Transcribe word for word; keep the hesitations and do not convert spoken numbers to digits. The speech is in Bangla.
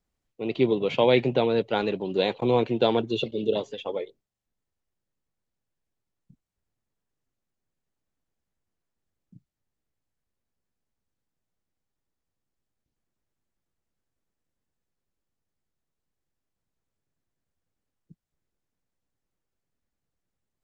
মানে কি বলবো, সবাই কিন্তু আমাদের প্রাণের বন্ধু, এখনো কিন্তু আমার যেসব বন্ধুরা আছে সবাই।